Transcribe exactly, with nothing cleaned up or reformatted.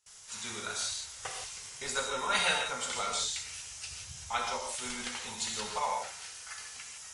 to do with us is that when my hand comes close, I drop food into your bowl.